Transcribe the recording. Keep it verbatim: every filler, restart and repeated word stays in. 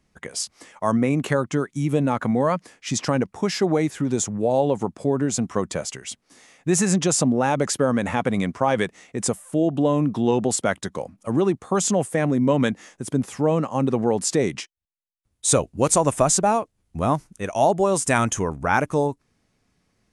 Our main character, Eva Nakamura, she's trying to push her way through this wall of reporters and protesters. This isn't just some lab experiment happening in private, it's a full-blown global spectacle, a really personal family moment that's been thrown onto the world stage. So, what's all the fuss about? Well, it all boils down to a radical